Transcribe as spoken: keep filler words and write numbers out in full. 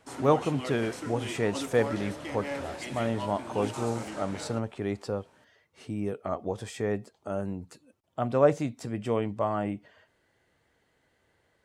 Welcome to Watershed's February podcast. My name is Mark Cosgrove. I'm the cinema curator here at Watershed, and I'm delighted to be joined by